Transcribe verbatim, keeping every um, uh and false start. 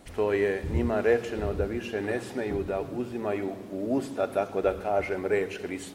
što je njima rečeno da više ne smeju da uzimaju u usta, tako da kažem, reč Hristova.